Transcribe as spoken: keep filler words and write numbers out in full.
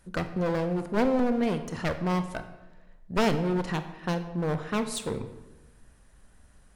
gotten along with one more maid to help Martha. Then we would have had more house room.